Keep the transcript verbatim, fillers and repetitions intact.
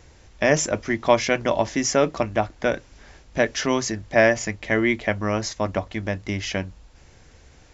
as a precaution the officers conducted patrols in pairs and carried cameras for documentation